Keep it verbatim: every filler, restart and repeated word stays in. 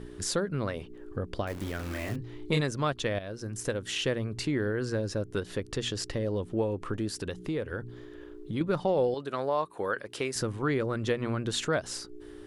"Certainly," replied the young man, "inasmuch as, instead of shedding tears as at the fictitious tale of woe produced at a theatre, you behold in a law court a case of real and genuine distress.